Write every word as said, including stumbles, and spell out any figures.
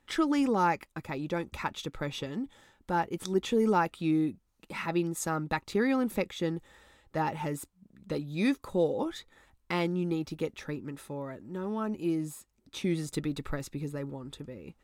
literally like, okay, you don't catch depression, but it's literally like you having some bacterial infection that has that you've caught and you need to get treatment for it. No one is chooses to be depressed because they want to be.